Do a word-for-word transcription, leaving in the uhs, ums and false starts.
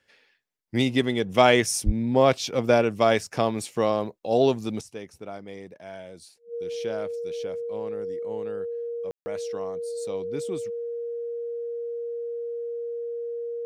me giving advice. Much of that advice comes from all of the mistakes that I made as the chef, the chef owner, the owner of restaurants. So this was